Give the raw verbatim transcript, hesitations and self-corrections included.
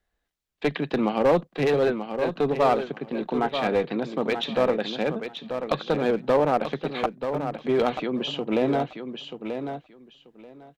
فكرة المهارات هي بدل المهارات تطغى على فكرة إن يكون معاك شهادات. الناس ما بقتش تدور على الشهادة أكتر ما هي بتدور على فكرة حد بيعرف يقوم بالشغلانة